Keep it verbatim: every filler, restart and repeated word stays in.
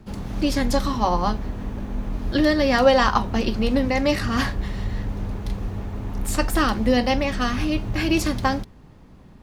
ดิฉันจะขอเลื่อนระยะเวลาออกไปอีกนิดนึงได้ไหมคะสักสามเดือนได้ไหมคะให้ให้ดิฉันตั้ง